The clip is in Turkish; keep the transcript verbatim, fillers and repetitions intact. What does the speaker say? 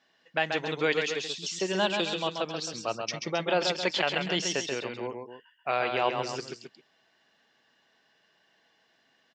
Bence bunu böyle çözsün. İstediğin her çözümü atabilirsin bana. Çünkü ben birazcık da kendim de hissediyorum bu e, yalnızlık